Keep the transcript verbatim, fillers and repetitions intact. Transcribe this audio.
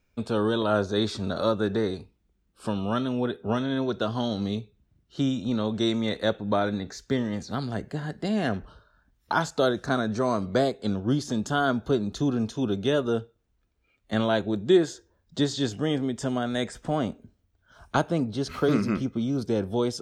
into a realization the other day from running with running with the homie. He, you know, gave me an ep about an experience. And I'm like, God damn. I started kind of drawing back in recent time, putting two and two together. And like with this, just, just brings me to my next point. I think just crazy mm-hmm. people use that voice